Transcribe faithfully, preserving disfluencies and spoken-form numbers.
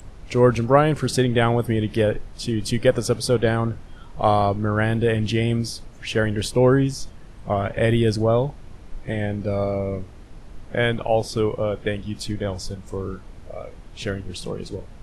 George and Brian for sitting down with me to get to to get this episode down. Uh, Miranda and James for sharing their stories. Uh, Eddie as well, and uh, and also uh, thank you to Nelson for uh, sharing your story as well.